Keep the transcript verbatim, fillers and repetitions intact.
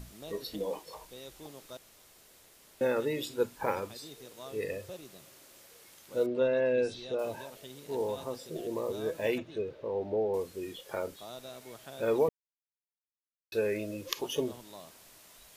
It's not. Now these are the pads here, and there's uh, oh, I think there might be eight or more of these pads. Uh, what uh, you need to put some